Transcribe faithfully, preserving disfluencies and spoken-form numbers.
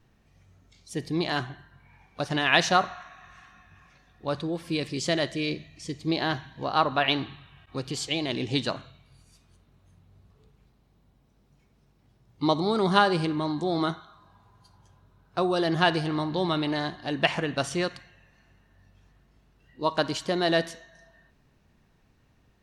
ستمائة واثنى عشر وتوفي في سنة ستمائة وأربع وتسعين للهجرة. مضمون هذه المنظومة: أولاً هذه المنظومة من البحر البسيط، وقد اشتملت